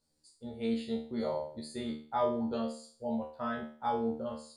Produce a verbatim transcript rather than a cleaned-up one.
In Haitian Creole, you say arrogance one more time. Arrogance.